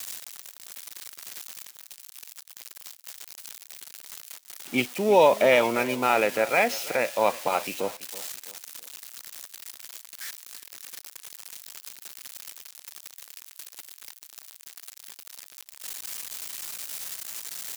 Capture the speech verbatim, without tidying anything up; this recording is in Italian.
Il tuo è un animale terrestre o acquatico?